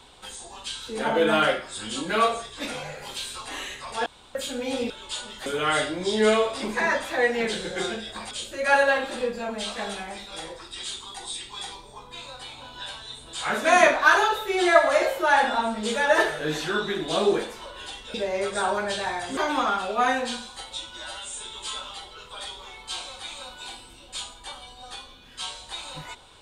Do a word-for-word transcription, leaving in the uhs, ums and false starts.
I'll be like, nope. What's to me? Like, nope. You can't turn it. So you gotta learn to do Jamaican knife. Babe, I don't feel your waistline on me. You gotta. It's you're below it. Babe, got one of that. Come on, one.